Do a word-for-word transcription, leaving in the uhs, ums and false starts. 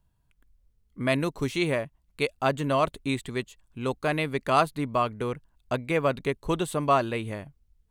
ਮੈਨੂੰ ਖੁਸ਼ੀ ਹੈ ਕਿ ਅੱਜ ਨੌਰਥ ਈਸਟ ਵਿੱਚ ਲੋਕਾਂ ਨੇ ਵਿਕਾਸ ਦੀ ਬਾਗਡੋਰ ਅੱਗੇ ਵਧ ਕੇ ਖ਼ੁਦ ਸੰਭਾਲ ਲਈ ਹੈ।